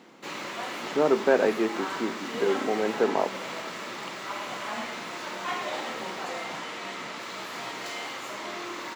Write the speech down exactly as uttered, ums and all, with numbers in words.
It's not a bad idea to keep the momentum up.